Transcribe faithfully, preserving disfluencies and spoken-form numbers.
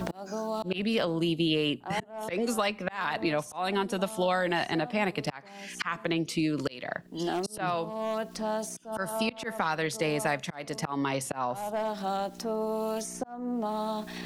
maybe alleviate things like that, you know, falling onto the floor in a, in a panic attack happening to you later. So for future Father's Days, I've tried to tell myself,